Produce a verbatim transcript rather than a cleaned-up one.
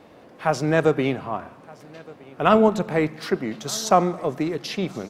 has never been higher. And I want to pay tribute to some of the achievements